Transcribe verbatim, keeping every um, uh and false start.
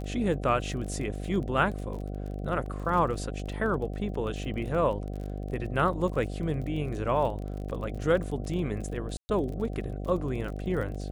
She had thought she would see a few black folk, not a crowd of such terrible people as she beheld. They did not look like human beings at all, but like dreadful demons. They were so wicked and ugly in appearance.